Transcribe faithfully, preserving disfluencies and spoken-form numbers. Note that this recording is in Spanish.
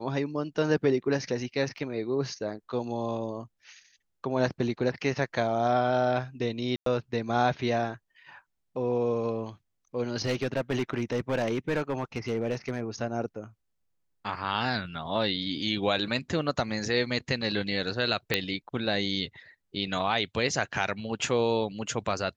hay un montón de películas clásicas que me gustan, como, como las películas que sacaba De Niro, de Mafia, o, o no sé qué otra peliculita hay por ahí, pero como que sí hay varias que me gustan harto. Ajá, no, y igualmente uno también se mete en el universo de la película y, y no, ahí puede sacar mucho, mucho